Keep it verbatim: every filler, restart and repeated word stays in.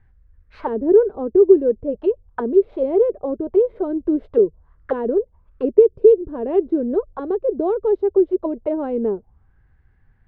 সাধারণ অটোগুলোর থেকে আমি শেয়ারের অটোতেই সন্তুষ্ট, কারণ এতে ঠিক ভাড়ার জন্য আমাকে দর কষাকষি করতে হয় না।